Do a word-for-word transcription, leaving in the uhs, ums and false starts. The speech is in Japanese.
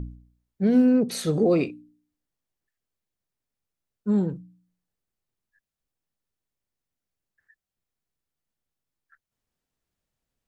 うーん、すごい。うん。